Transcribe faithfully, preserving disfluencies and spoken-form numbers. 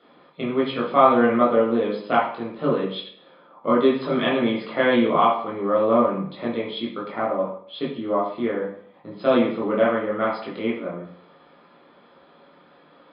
in which your father and mother lived, sacked and pillaged? Or did some enemies carry you off when you were alone, tending sheep or cattle, ship you off here, and sell you for whatever your master gave them?"